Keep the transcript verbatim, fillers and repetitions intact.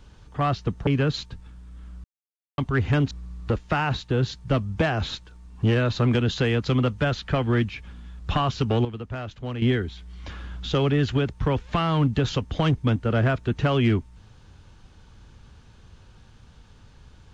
across the greatest, comprehensive, the fastest, the best. Yes, I'm going to say it. Some of the best coverage possible over the past twenty years. So it is with profound disappointment that I have to tell you